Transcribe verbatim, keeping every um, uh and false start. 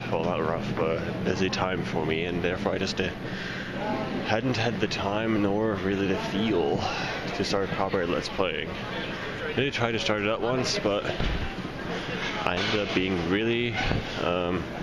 all that rough, but busy time for me, and therefore I just uh, hadn't had the time nor really the feel to start proper Let's Playing. I did try to start it up once, but I ended up being really um,